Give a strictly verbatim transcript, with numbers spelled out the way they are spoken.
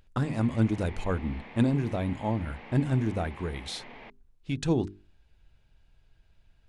I am under thy pardon, and under thine honor, and under thy grace. He told